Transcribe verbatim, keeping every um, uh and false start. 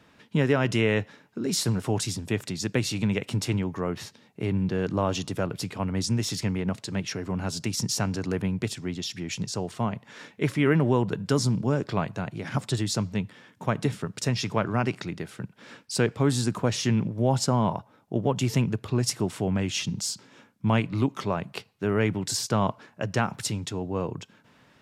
You know, the idea, at least in the forties and fifties, that basically you're going to get continual growth in the larger developed economies, and this is going to be enough to make sure everyone has a decent standard of living, bit of redistribution, it's all fine. If you're in a world that doesn't work like that, you have to do something quite different, potentially quite radically different. So it poses the question, what are, or what do you think the political formations might look like that are able to start adapting to a world